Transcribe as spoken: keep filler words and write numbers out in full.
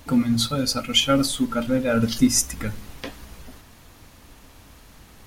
Comenzó a desarrollar su carrera artística.